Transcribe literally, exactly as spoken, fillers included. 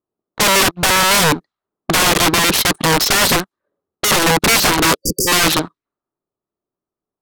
Probablement de la Revolució Francesa, era un empresari i teòleg.